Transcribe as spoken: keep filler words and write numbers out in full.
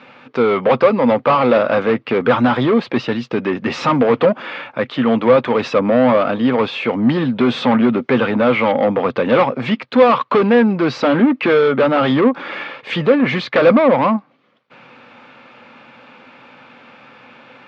bretonne, on en parle avec Bernard Riot, spécialiste des, des saints bretons, à qui l'on doit tout récemment un livre sur mille deux cents lieux de pèlerinage en, en Bretagne. Alors, Victoire Conen de Saint-Luc, euh, Bernard Riot, fidèle jusqu'à la mort, hein.